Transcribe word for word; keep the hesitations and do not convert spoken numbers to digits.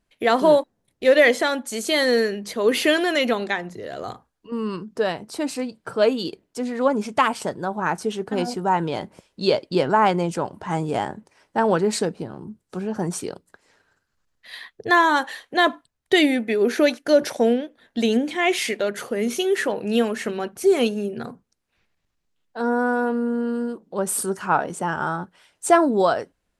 然嗯后有点像极限求生的那种感觉了。嗯，对，确实可以。就是如果你是大神的话，确实可以去外面野野外那种攀岩。但我这水平不是很行。那那对于比如说一个从零开始的纯新手，你有什么建议呢？嗯，我思考一下啊，像我。